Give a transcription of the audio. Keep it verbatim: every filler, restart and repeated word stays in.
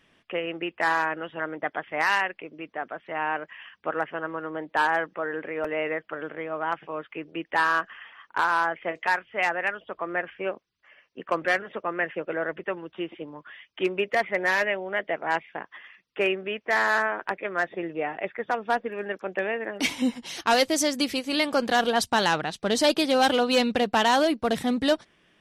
que invita no solamente a pasear, que invita a pasear por la zona monumental, por el río Lérez, por el río Gafos, que invita a acercarse a ver a nuestro comercio y comprar nuestro comercio, que lo repito muchísimo, que invita a cenar en una terraza, que invita a qué más, Silvia. Es que es tan fácil vender Pontevedra. A veces es difícil encontrar las palabras, por eso hay que llevarlo bien preparado y, por ejemplo,